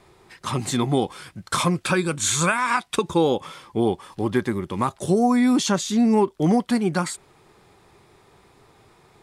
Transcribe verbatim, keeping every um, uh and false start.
感じのもう艦隊がずらーっとこう出てくると、まあ、こういう写真を表に出す